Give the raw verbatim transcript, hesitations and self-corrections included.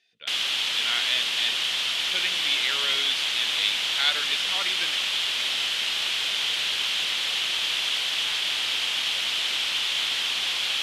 And, I, and, and putting the arrows in a pattern, it's not even...